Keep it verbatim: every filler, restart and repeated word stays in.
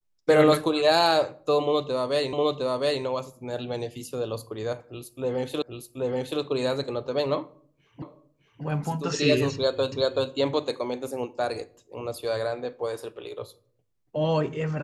Pero en la oscuridad todo el mundo te va a ver y todo el mundo te va a ver y no vas a tener el beneficio de la oscuridad. El, el beneficio, el, el beneficio de la oscuridad es de que no te ven, ¿no? Buen Si tú punto, brillas sí. en Es, oscuridad todo el, todo el tiempo, te conviertes en un target. En una ciudad grande puede ser peligroso. hoy es